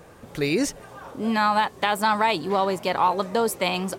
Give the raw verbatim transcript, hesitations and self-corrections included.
Please? No, that that's not right. You always get all of those things,